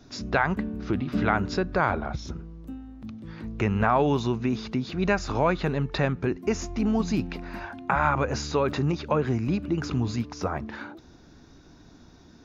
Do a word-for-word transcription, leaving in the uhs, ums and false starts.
Dank für die Pflanze dalassen. Genauso wichtig wie das Räuchern im Tempel ist die Musik, aber es sollte nicht eure Lieblingsmusik sein,